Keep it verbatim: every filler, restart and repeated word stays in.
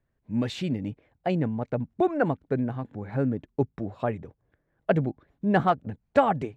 ꯃꯁꯤꯅꯅꯤ ꯑꯩꯅ ꯃꯇꯝ ꯄꯨꯝꯅꯃꯛꯇ ꯅꯍꯥꯛꯄꯨ ꯍꯦꯜꯃꯦꯠ ꯎꯞꯄꯨ ꯍꯥꯏꯔꯤꯗꯣ, ꯑꯗꯨꯕꯨ ꯅꯍꯥꯛꯅ ꯇꯥꯗꯦ꯫